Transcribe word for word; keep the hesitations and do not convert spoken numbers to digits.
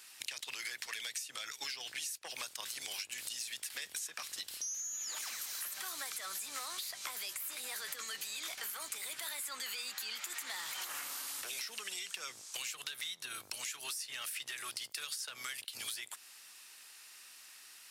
quatre degrés pour les maximales. Aujourd'hui, Sport Matin dimanche du dix-huit mai, c'est parti. Sport Matin dimanche avec Sirière Automobile, vente et réparation de véhicules toutes marques. Bonjour Dominique. Bonjour David, bonjour aussi un fidèle auditeur Samuel qui nous écoute.